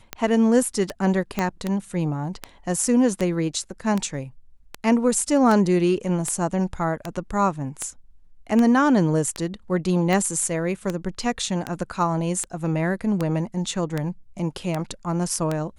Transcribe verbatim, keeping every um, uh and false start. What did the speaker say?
had enlisted under Captain Fremont as soon as they reached the country, and were still on duty in the southern part of the province, and the non-enlisted were deemed necessary for the protection of the colonies of American women and children encamped on the soil